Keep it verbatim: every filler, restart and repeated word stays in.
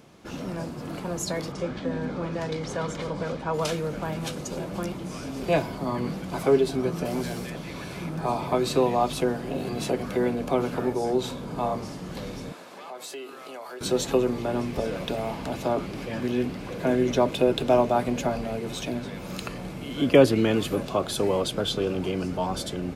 You know, kind of start to take the wind out of your sails a little bit with how well you were playing up until that point? Yeah, um, I thought we did some good things. And uh, obviously, the Lobster in the second period, and they put in a couple goals. Um, obviously, you know, hurts us, kills our momentum, but uh, I thought we did kind of a good job to, to battle back and try and uh, give us a chance. You guys have managed with puck so well, especially in the game in Boston.